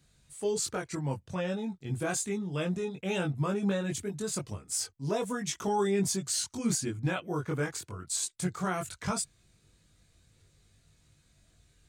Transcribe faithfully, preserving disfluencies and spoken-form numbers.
Full spectrum of planning, investing, lending, and money management disciplines. Leverage Corient's exclusive network of experts to craft custom